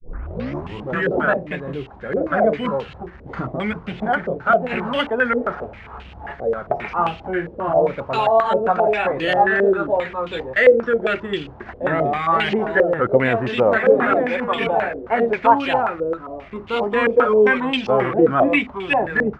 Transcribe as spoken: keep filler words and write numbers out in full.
Det luktar ju. Ja, men hade det luktar så. Ja, ja, precis. Ja, fy fan. En tugga till. Kom igen, sista. En tugga. Titta, det är